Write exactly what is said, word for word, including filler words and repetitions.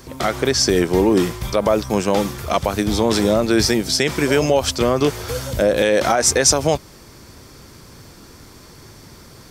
a crescer, evoluir. Trabalho com o João a partir dos onze anos, ele sempre veio mostrando é, é, essa vontade